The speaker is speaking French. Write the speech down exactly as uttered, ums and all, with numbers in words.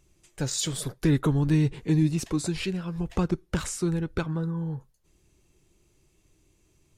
Les stations sont télécommandées et ne disposent généralement pas de personnel permanent.